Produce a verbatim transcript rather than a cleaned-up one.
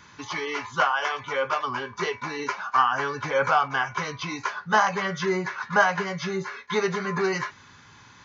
The streets, I don't care about my lipstick, please. I only care about mac and cheese, mac and cheese, mac and cheese. Give it to me, please.